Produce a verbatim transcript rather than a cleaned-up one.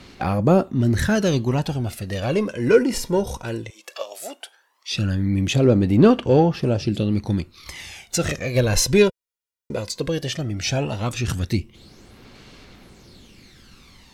ארבע. מנחה את הרגולטורים הפדרליים לא לסמוך על התערבות של הממשל במדינות או של השלטון המקומי. צריך רגע להסביר, בארצות הברית יש לה ממשל רב שכבתי.